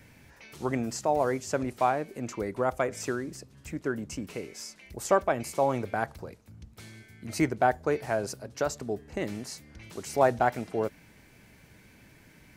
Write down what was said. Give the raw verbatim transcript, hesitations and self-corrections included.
We're going to install our H seventy-five into a Graphite Series two thirty T case. We'll start by installing the backplate. You can see the backplate has adjustable pins which slide back and forth.